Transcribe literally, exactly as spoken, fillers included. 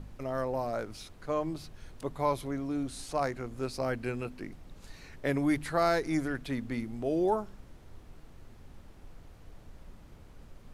in our lives comes because we lose sight of this identity. And we try either to be more